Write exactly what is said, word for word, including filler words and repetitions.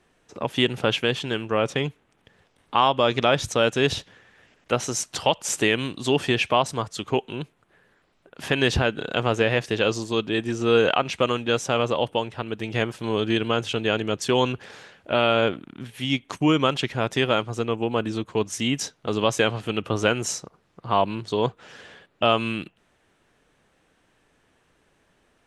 auf jeden Fall Schwächen im Writing, aber gleichzeitig, dass es trotzdem so viel Spaß macht zu gucken, finde ich halt einfach sehr heftig. Also so die, diese Anspannung, die das teilweise aufbauen kann mit den Kämpfen, oder wie du meinst schon, die Animationen, äh, wie cool manche Charaktere einfach sind, obwohl man die so kurz sieht, also was sie einfach für eine Präsenz haben, so. Ähm,